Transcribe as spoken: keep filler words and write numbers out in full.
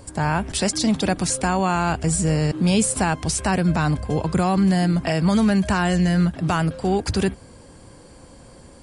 Ta przestrzeń, która powstała z miejsca po starym banku, ogromnym, monumentalnym banku, który